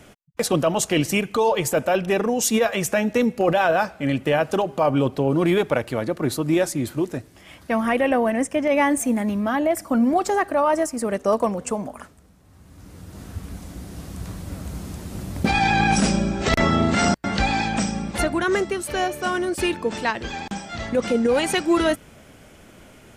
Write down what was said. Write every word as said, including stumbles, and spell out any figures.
Les contamos que el Circo Estatal de Rusia está en temporada en el Teatro Pablo Tobón Uribe para que vaya por estos días y disfrute. John Jairo, lo bueno es que llegan sin animales, con muchas acrobacias y sobre todo con mucho humor. Seguramente usted ha estado en un circo, claro. Lo que no es seguro es